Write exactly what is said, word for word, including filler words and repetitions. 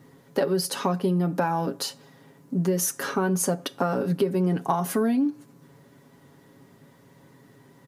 that was talking about this concept of giving an offering.